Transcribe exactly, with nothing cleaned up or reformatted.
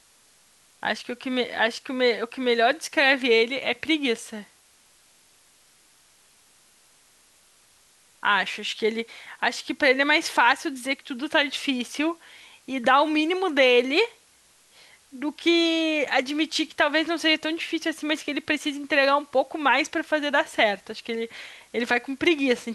Acho que o que, me- acho que o, me- o que melhor descreve ele é preguiça. Acho, acho que ele, acho que pra ele é mais fácil dizer que tudo tá difícil e dar o mínimo dele do que admitir que talvez não seja tão difícil assim, mas que ele precisa entregar um pouco mais pra fazer dar certo. Acho que ele, ele vai com preguiça.